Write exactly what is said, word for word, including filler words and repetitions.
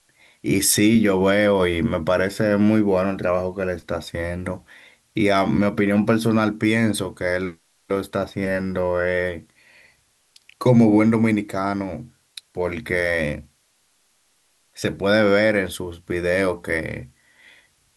Y sí, yo veo y me parece muy bueno el trabajo que él está haciendo. Y a mi opinión personal pienso que él lo está haciendo eh, como buen dominicano, porque se puede ver en sus videos que